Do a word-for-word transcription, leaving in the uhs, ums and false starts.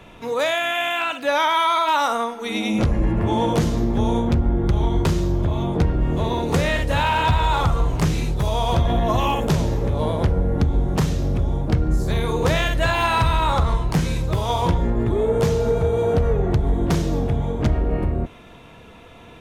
Well down we go, go, go, go, go, way down we go, go, go. Say way down we go.